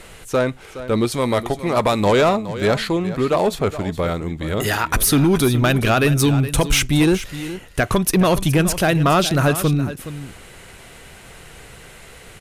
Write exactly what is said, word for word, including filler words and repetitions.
sein. Da müssen wir mal gucken, aber Neuer wäre schon ein blöder Ausfall für die Bayern irgendwie, ja? Ja, absolut. Und ich meine, gerade in so einem Topspiel, da kommt es immer auf die ganz kleinen Margen halt von